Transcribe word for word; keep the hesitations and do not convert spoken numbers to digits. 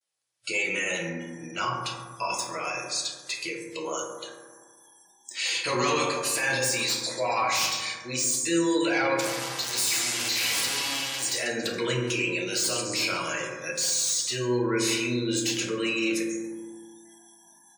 Gay men not authorized to give blood. Heroic fantasies quashed, we spilled out to the street and blinking in the sunshine that still refused to believe